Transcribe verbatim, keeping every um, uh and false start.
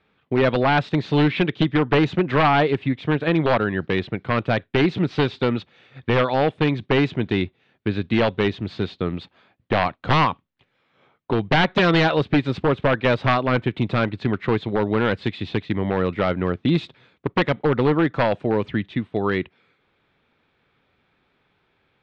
We have a lasting solution to keep your basement dry. If you experience any water in your basement, contact Basement Systems. They are all things basement-y. Visit D L basement systems dot com. Go back down the Atlas Pizza Sports Bar Guest Hotline, fifteen-time Consumer Choice Award winner at sixty sixty Memorial Drive Northeast. For pickup or delivery, call four oh three, two four eight,